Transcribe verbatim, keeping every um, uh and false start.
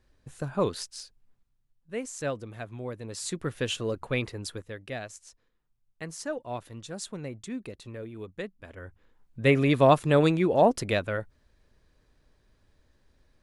The hosts. They seldom have more than a superficial acquaintance with their guests, and so often just when they do get to know you a bit better, they leave off knowing you altogether.